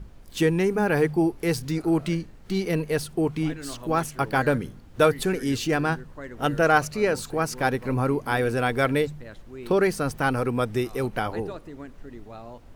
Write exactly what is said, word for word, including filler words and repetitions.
चेन्नईमा रहेको SDOT TNSOT squash अकादमी दक्षिण एसियामा अन्तर्राष्ट्रिय स्क्वास कार्यक्रमहरू आयोजना गर्ने थोरै संस्थानहरूमध्ये एउटा हो।